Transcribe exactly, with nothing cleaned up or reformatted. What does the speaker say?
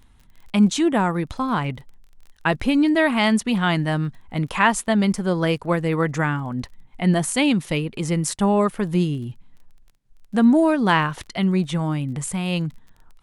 And Judah replied, I pinioned their hands behind them and cast them into the lake where they were drowned, and the same fate is in store for thee. The Moor laughed and rejoined, saying,